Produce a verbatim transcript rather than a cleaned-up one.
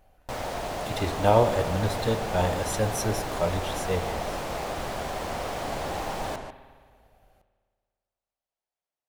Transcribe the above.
It is now administered by Ascensus College Savings.